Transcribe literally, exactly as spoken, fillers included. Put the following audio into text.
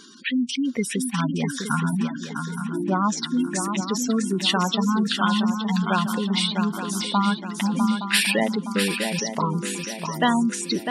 Preeti, this is Sadia Khan. Last week's episode with Shahjahan Khan and Rahul Sharma sparked an incredible response. Thanks to